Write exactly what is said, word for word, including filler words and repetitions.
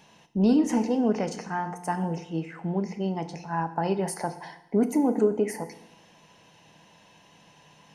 Нийгэм соёлын үйл ажиллагаанд зан үйл хийх, хүмүүнлэгийн ажиллагаа, баяр ёслол, дүйцэн өдрүүдийг судлаа.